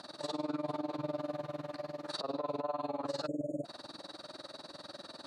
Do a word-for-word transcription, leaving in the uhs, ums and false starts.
صلى الله وسلم